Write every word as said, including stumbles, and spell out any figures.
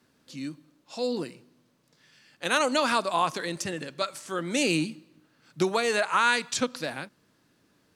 you holy. And I don't know how the author intended it, but for me, the way that I took that